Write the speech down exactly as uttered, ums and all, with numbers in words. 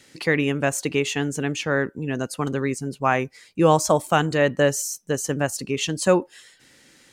security investigations. And I'm sure, you know, that's one of the reasons why you all self-funded this, this investigation. So